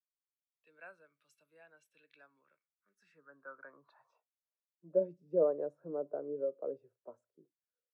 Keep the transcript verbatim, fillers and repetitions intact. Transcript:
Tym razem postawiła na styl glamour. No co się będę ograniczać? Dość działania schematami, że opalę się w paski.